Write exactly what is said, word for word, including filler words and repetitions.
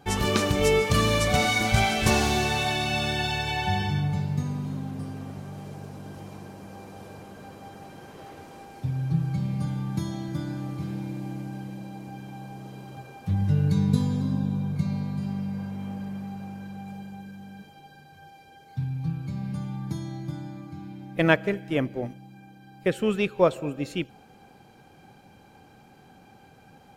En aquel tiempo, Jesús dijo a sus discípulos: